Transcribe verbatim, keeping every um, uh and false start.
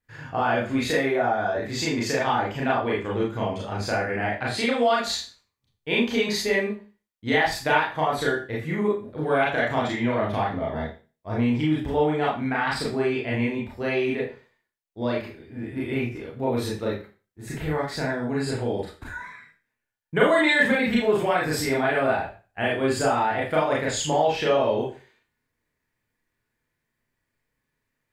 Uh, if we say, uh, if you see me, say hi. I cannot wait for Luke Combs on Saturday night. I've seen him once in Kingston. Yes, that concert. If you were at that concert, you know what I'm talking about, right? I mean, he was blowing up massively, and then he played like, what was it, like, is it K-Rock Center? What does it hold? Nowhere near as many people as wanted to see him, I know that. And it was, uh, it felt like a small show